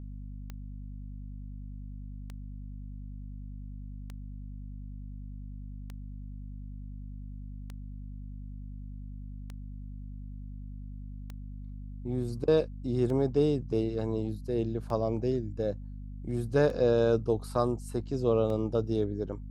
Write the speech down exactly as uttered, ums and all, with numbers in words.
yüzde yirmi değil de yani yüzde elli falan değil de yüzde doksan sekiz oranında diyebilirim.